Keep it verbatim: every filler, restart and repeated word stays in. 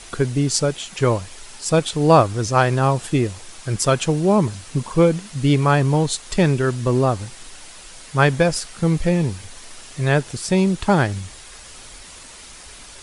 could be such joy, such love as I now feel, and such a woman who could be my most tender beloved, my best companion, and at the same time